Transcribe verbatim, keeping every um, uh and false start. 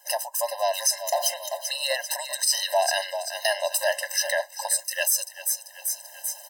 kan fortfarande vara absolut mer produktiva än, än att verkligen försöka koncentrera sig.